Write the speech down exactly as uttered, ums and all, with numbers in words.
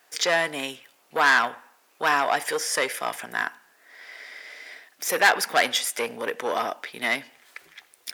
journey. Wow. Wow. I feel so far from that. So that was quite interesting what it brought up, you know.